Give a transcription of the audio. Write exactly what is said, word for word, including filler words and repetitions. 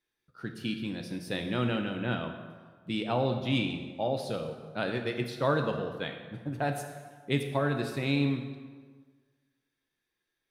critiquing this and saying, no, no, no, no. The L G also, uh, it, it started the whole thing. That's, it's part of the same